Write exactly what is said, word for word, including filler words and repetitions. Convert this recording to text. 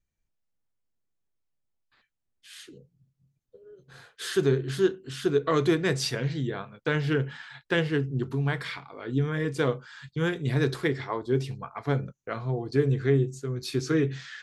是是的，是是的，哦，对，那钱是一样的，但是但是你就不用买卡了，因为在因为你还得退卡，我觉得挺麻烦的。然后我觉得你可以这么去，所以